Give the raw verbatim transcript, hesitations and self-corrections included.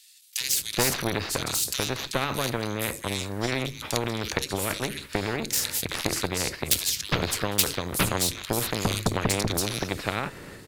Best way to start. So just start by doing that and really holding your pick lightly, feathery, except for the accent. So it's strong, but I'm, I'm forcing my hand towards the guitar